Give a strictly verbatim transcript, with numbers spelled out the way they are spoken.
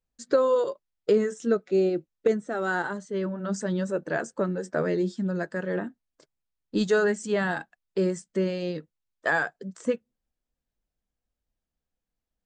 Esto es lo que pensaba hace unos años atrás cuando estaba eligiendo la carrera y yo decía, este, ah, sé